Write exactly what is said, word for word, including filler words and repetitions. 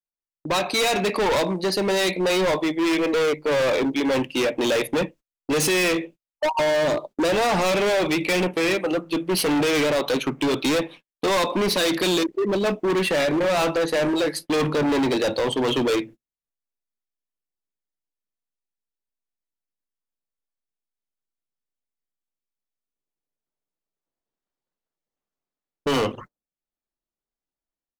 बाकी यार देखो, अब जैसे मैंने एक नई हॉबी भी मैंने एक इम्प्लीमेंट की है अपनी लाइफ में। जैसे अ, मैं ना हर वीकेंड पे, मतलब जब भी संडे वगैरह होता है, छुट्टी होती है, तो अपनी साइकिल लेके मतलब पूरे शहर में, आधा शहर मतलब एक्सप्लोर करने निकल जाता हूँ सुबह सुबह ही। हम्म।